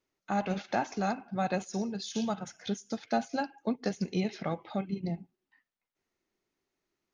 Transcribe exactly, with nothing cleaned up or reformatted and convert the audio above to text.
Adolf Dassler war der Sohn des Schuhmachers Christoph Dassler und dessen Ehefrau Pauline.